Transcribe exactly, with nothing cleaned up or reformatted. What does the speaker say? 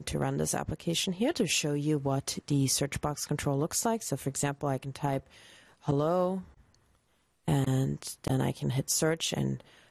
to run this application here to show you what the search box control looks like. So for example, I can type hello and then I can hit search, and